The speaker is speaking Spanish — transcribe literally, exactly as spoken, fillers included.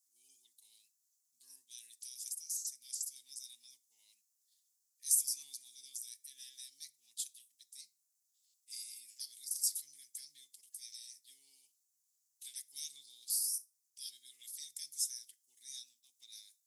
Google, con Burberry y todos estos, sino esto además de la mano con estos nuevos modelos de L L M como ChatGPT. Y la verdad es que sí fue un gran cambio, porque yo recuerdo los, la bibliografía que antes se recurría, ¿no? para